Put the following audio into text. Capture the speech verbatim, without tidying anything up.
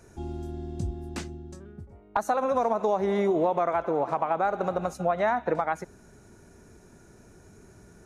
Assalamualaikum warahmatullahi wabarakatuh. Apa kabar teman-teman semuanya? Terima kasih